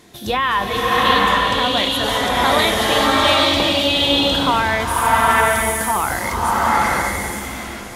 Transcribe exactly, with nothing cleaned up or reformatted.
Yeah, they changed color. So there's a color changing cars, cars.